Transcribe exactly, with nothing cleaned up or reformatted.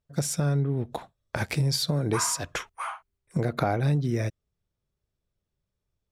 Akasanduuko ak'ensonda essatu nga ka langi ya